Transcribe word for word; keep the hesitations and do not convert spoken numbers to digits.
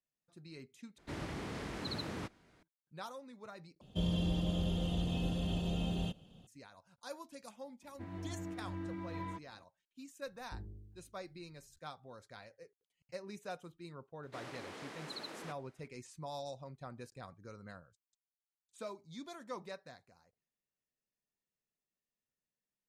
to be a two. Not only would I be Seattle, I will take a hometown discount to play in Seattle. He said that despite being a Scott Boras guy. It, at least that's what's being reported by Divish. He thinks Snell would take a small hometown discount to go to the Mariners. So you better go get that guy.